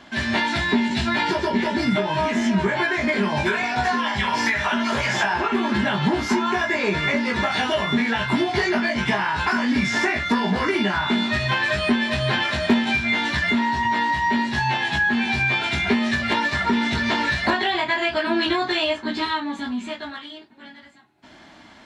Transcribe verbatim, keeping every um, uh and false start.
Domingo diecinueve de enero, treinta años de Fantasia con la música de el embajador de la cumbia en América, Aniceto Molina. cuatro de la tarde con un minuto y escuchábamos a Aniceto Molina.